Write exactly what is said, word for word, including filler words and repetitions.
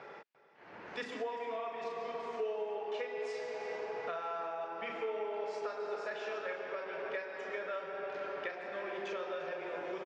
This warming up is good for kids. Uh, before starting the session, everybody get together, get to know each other, having a good